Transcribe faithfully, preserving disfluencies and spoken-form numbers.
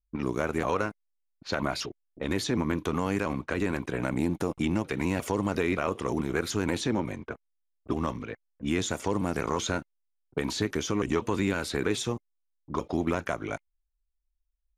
¿En lugar de ahora? Zamasu. En ese momento no era un Kai en entrenamiento y no tenía forma de ir a otro universo en ese momento. Tu nombre. ¿Y esa forma de rosa? Pensé que solo yo podía hacer eso. Goku Black habla.